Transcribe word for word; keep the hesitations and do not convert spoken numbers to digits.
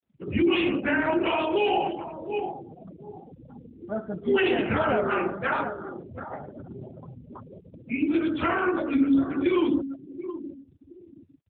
You ain't down no more. You ain't down like that. These are the terms that we used to use.